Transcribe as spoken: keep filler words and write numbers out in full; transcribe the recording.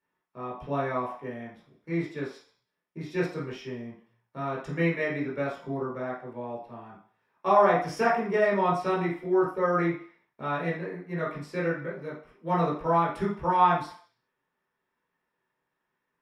uh, playoff games. He's just he's just a machine. Uh, to me, maybe the best quarterback of all time. All right, the second game on Sunday, four thirty, uh, in you know considered the one of the prime two primes.